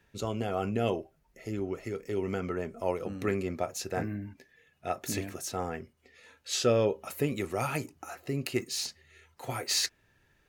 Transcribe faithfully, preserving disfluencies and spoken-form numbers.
on there, I know he'll he'll, he'll remember him, or it'll mm. bring him back to them mm. at a particular yeah. time. So I think you're right. I think it's quite